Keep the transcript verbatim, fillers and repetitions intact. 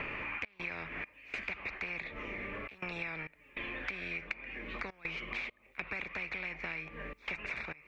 deo, cydepdir, eingion, dug, goech, aberdaugleddau, lletchwedd.